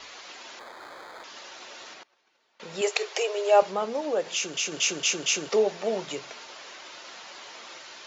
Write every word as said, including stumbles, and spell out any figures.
Если ты меня обманула, чу-чу-чу-чу-чу, то будет.